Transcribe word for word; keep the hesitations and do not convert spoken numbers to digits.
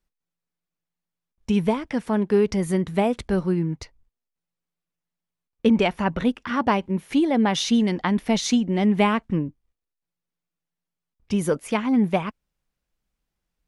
Die Werke von Goethe sind weltberühmt. In der Fabrik arbeiten viele Maschinen an verschiedenen Werken. Die sozialen Werke